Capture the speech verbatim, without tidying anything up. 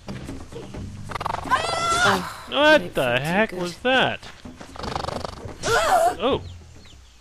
Oh, what the heck was that? Oh!